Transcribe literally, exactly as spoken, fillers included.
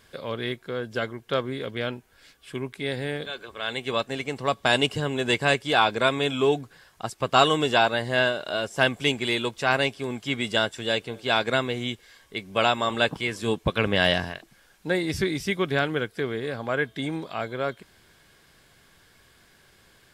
और एक जागरूकता भी अभियान शुरू किए हैं। घबराने की बात नहीं, लेकिन थोड़ा पैनिक है। हमने देखा है कि आगरा में लोग अस्पतालों में जा रहे हैं सैंपलिंग के लिए, लोग चाह रहे हैं कि उनकी भी जांच हो जाए, क्योंकि आगरा में ही एक बड़ा मामला केस जो पकड़ में आया है। नहीं, इसी इसी को ध्यान में रखते हुए हमारे टीम आगरा